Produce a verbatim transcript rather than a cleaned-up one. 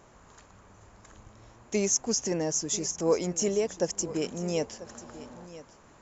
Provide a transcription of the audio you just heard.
ты искусственное существо интеллекта в тебе нет